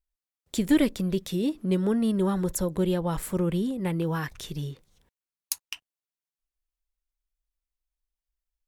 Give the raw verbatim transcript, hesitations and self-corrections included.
Kithure Kindiki nĩ mũnini wa mũtongoria wa bũrũri na nĩ wakiri.